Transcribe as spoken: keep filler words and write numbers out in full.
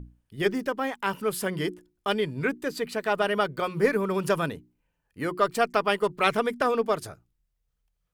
यदि तपाईँ आफ्नो सङ्गीत अनि नृत्य शिक्षाका बारेमा गम्भीर हुनुहुन्छ भने यो कक्षा तपाईँको प्राथमिकता हुनुपर्छ।